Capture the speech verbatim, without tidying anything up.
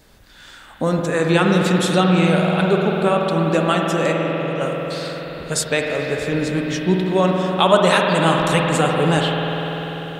Und äh, wir haben den Film zusammen hier angeguckt gehabt und der meinte, ey, Respekt, also der Film ist wirklich gut geworden. Aber der hat mir nach direkt gesagt, Ömer,